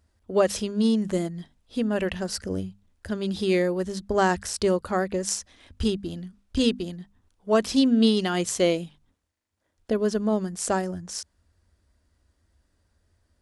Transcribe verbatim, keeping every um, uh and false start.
"What's he mean, then?" he muttered huskily, coming here with his black still carcass, peeping, peeping. "What's he mean, I say?" There was a moment's silence.